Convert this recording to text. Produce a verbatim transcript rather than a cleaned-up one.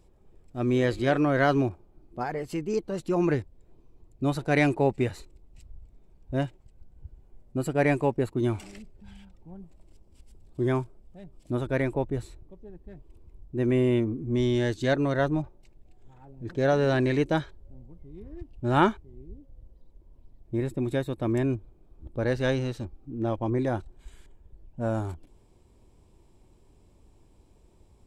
a mi ex yerno Erasmo. Parecidito este hombre. No sacarían copias. ¿Eh? No sacarían copias, cuñado. Cuñado. No sacarían copias. ¿Copia de qué? De mi, mi ex yerno Erasmo. El que era de Danielita. ¿Verdad? Mira, este muchacho también parece ahí, es una familia. Uh,